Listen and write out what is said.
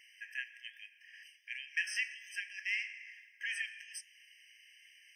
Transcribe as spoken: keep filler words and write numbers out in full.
Alors merci pour vous abonner, plusieurs pouces.